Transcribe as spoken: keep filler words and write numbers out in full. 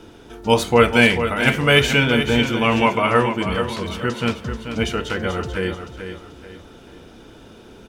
most important thing. Her information and things to learn more about her will be in the episode description. Make sure to check out her page.